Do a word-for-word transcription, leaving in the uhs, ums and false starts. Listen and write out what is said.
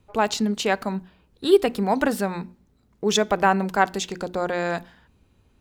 оплаченным чеком, и таким образом уже по данным карточки, которые